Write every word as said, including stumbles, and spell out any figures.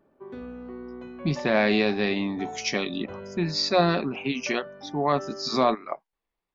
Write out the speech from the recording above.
Mi teɛya dayen deg ucali, telsa lḥiǧab, tuɣal tettẓalla.